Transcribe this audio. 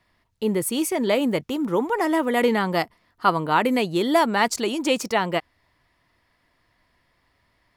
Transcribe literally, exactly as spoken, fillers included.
இந்த சீசன்ல இந்த டீம் ரொம்ப நல்லா விளையாடினாங்க. அவங்க ஆடின எல்லா மேட்ச்லயும் ஜெயிச்சிட்டாங்க.